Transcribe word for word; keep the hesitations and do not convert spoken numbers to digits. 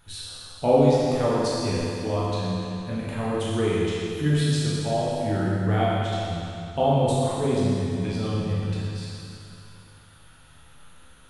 Always the coward's id blocked him, and the coward's rage, fiercest of all fury, ravaged him, almost crazing him with his own impotence.